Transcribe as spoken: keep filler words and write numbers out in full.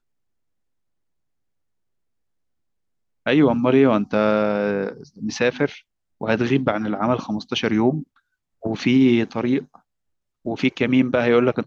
ايوه، امال ايه وانت مسافر وهتغيب عن العمل خمستاشر يوم، وفي طريق، وفي كمين بقى هيقول لك